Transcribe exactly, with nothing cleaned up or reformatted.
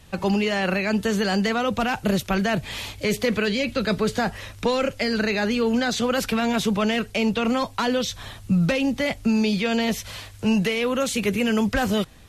la comunidad de regantes del Andévalo para respaldar este proyecto que apuesta por el regadío, unas obras que van a suponer en torno a los veinte millones de euros y que tienen un plazo